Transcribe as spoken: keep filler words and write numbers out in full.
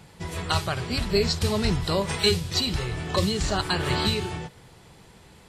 A partir de este momento, en Chile comienza a regir